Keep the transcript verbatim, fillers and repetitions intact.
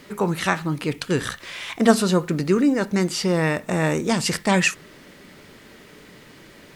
Dan kom ik graag nog een keer terug. En dat was ook de bedoeling, dat mensen uh, ja, zich thuis